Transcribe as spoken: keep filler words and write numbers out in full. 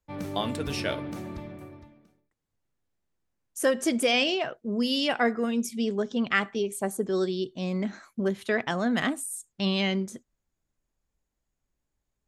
On to the show. So today we are going to be looking at the accessibility in Lifter L M S, and